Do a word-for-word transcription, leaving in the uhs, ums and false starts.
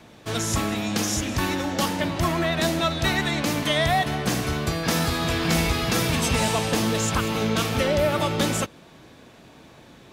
The city you see, the walking wounded and the living dead. It's never been this hot and I've never been so